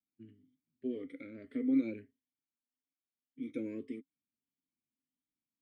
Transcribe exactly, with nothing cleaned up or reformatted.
Hum. Pô, a carbonara. Então eu tenho